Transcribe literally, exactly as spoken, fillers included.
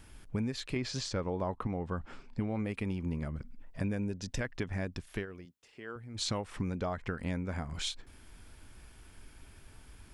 When this case is settled, I'll come over and we'll make an evening of it. And then the detective had to fairly tear himself from the doctor and the house.